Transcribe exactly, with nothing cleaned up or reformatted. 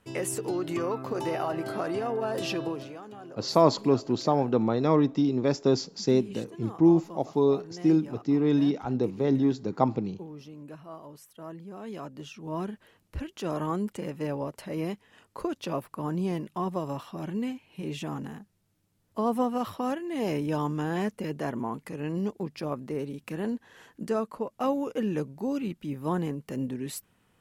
A source close to some of the minority investors said the improved offer still materially undervalues the company. آوا و خارنه یامت درمان کرن و چاودری کرن دا که او لگوری پیوان تندرست